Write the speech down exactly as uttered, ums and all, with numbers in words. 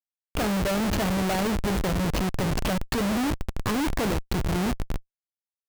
can then channelize this energy constructively and collectively